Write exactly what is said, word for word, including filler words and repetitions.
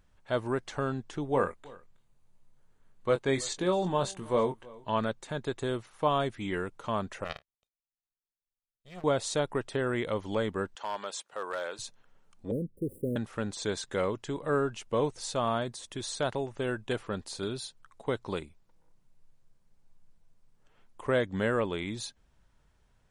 have returned to work, but they still must vote on a tentative five-year contract. U S Secretary of Labor Thomas Perez went to San Francisco to urge both sides to settle their differences quickly. Craig Mariles,